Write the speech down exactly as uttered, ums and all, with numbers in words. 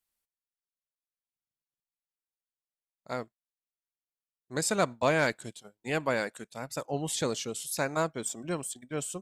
Abi, mesela bayağı kötü. Niye bayağı kötü? Abi sen omuz çalışıyorsun. Sen ne yapıyorsun biliyor musun? Gidiyorsun.